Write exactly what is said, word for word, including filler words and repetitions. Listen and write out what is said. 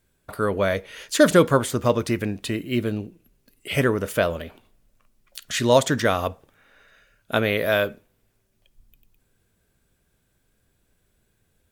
her away. It serves no purpose for the public to even to even hit her with a felony. She lost her job. I mean, uh,